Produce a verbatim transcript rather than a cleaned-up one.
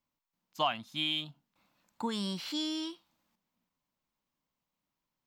全戲、歸戲。